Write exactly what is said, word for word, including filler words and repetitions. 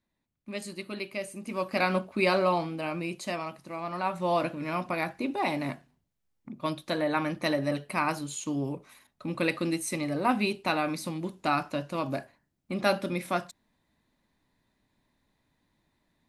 Invece tutti quelli che sentivo che erano qui a Londra mi dicevano che trovavano lavoro, che venivano pagati bene, con tutte le lamentele del caso su comunque le condizioni della vita, allora mi sono buttata e ho detto vabbè, intanto mi faccio